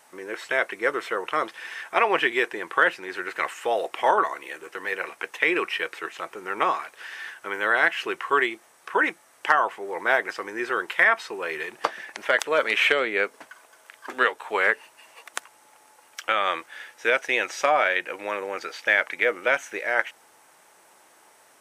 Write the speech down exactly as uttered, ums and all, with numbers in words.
I mean, they've snapped together several times. I don't want you to get the impression these are just going to fall apart on you, that they're made out of potato chips or something. They're not. I mean, they're actually pretty, pretty powerful little magnets. I mean, these are encapsulated. In fact, let me show you real quick. Um, so that's the inside of one of the ones that snap together. That's the actual